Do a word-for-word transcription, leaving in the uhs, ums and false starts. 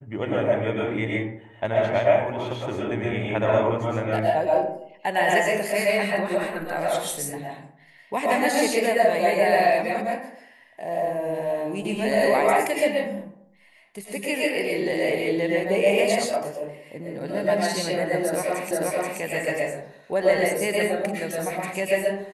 بيقول لي انا بيقول لي ايه، انا مش عارف اقول للشخص اللي قدامي ايه، انا اقول مثلا. طيب انا عايزاك تتخيل حد واحده ما تعرفش سنها، واحده ماشيه كده قليله جنبك، آه ودي وعايز تكلمها. تفتكر ال- اللي ما يضايقهاش اكتر ان نقول لها معلش يا مدام لو سمحتي لو سمحتي كذا كذا، ولا الاستاذه ممكن لو سمحتي كذا،